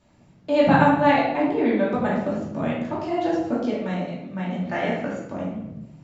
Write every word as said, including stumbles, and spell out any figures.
Eh, but I'm like I need to remember my first point how can I just forget my my entire first point